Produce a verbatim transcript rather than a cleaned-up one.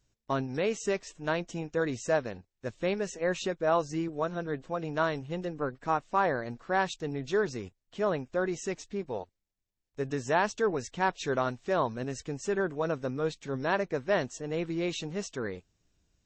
On May sixth nineteen thirty-seven, the famous airship L Z one twenty-nine Hindenburg caught fire and crashed in New Jersey, killing thirty-six people. The disaster was captured on film and is considered one of the most dramatic events in aviation history.